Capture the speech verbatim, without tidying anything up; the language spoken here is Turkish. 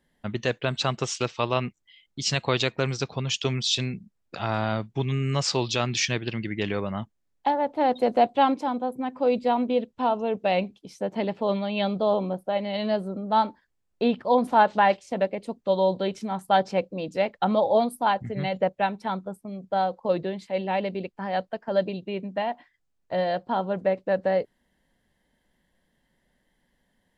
Ha, bir deprem çantasıyla falan içine koyacaklarımızda konuştuğumuz için e, bunun nasıl olacağını düşünebilirim gibi geliyor bana. Evet, evet, ya deprem çantasına koyacağım bir power bank, işte telefonun yanında olması, hani en azından ilk on saat belki şebeke çok dolu olduğu için asla çekmeyecek, ama on Hı hı. saatine deprem çantasında koyduğun şeylerle birlikte hayatta kalabildiğinde e, power bank'le de